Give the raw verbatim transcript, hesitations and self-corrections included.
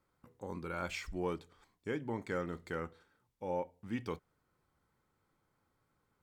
András volt jegybankelnökkel a vita